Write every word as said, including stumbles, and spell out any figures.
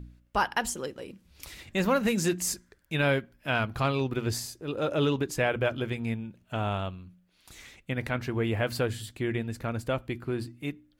But absolutely. It's one of the things that's, you know, um, kind of a little bit of a, a little bit sad about living in um, in a country where you have Social Security and this kind of stuff, because it